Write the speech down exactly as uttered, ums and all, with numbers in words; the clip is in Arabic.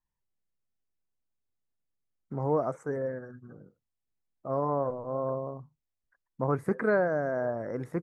ما هو اصل اه اه ما هو الفكرة الفكرة